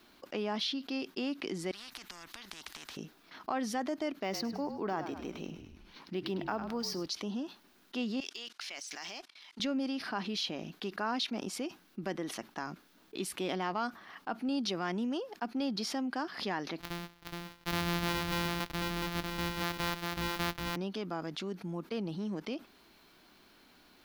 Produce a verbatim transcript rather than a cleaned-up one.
عیاشی کے ایک ذریعے کے طور پر دیکھتے تھے اور زیادہ تر پیسوں کو اڑا دیتے تھے، لیکن اب وہ سوچتے ہیں کہ یہ ایک فیصلہ ہے جو میری خواہش ہے کہ کاش میں اسے بدل سکتا۔ اس کے علاوہ اپنی جوانی میں اپنے جسم کا خیال رکھنے کے باوجود موٹے نہیں ہوتے،